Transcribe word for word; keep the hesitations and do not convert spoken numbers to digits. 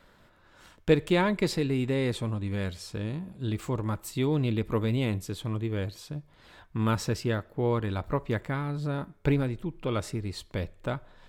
Perché anche se le idee sono diverse, le formazioni e le provenienze sono diverse, ma se si ha a cuore la propria casa, prima di tutto la si rispetta